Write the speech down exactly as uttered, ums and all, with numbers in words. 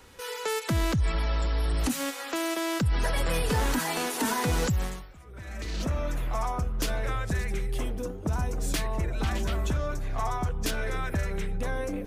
Keep the lights on.